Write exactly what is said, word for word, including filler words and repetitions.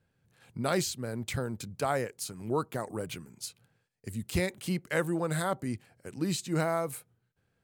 Nice men turn to diets and workout regimens. If you can't keep everyone happy, at least you have